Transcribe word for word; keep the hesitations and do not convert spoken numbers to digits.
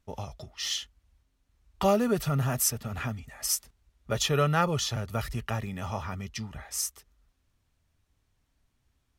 و آغوش. غالبتان حدستان همین است و چرا نباشد وقتی قرینه ها همه جور است.